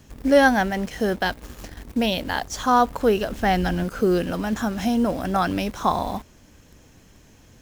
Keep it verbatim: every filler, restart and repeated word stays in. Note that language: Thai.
เรื่องอ่ะมันคือแบบเมดอะชอบคุยกับแฟนตอนกลางคืนแล้วมันทำให้หนูนอนไม่พอ